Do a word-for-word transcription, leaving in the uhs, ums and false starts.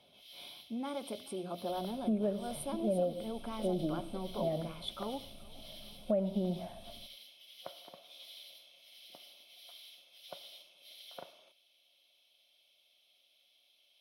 Na recepcii hotela Melek ho sám musel preukázať platnou poukážkou. When he